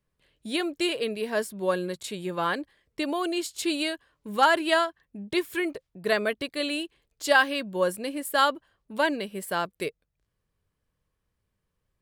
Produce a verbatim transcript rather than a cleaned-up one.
یِم تہِ اِنڈیاہَس بولنہٕ چھِ یِوان تِمو نِش چھِ یہِ واریاہ ڈِفرنٹ گریمیٹِکلی چاہے بوزنہٕ حِساب وننہٕ حِساب تہِ۔